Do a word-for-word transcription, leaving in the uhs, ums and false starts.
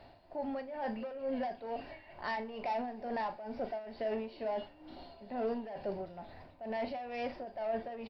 खूप म्हणजे हतबल होऊन जातो आणि काय म्हणतो ना आपण स्वतःवरचा विश्वास ढळून जातो पूर्ण. पण अशा वेळेस स्वतःवरचा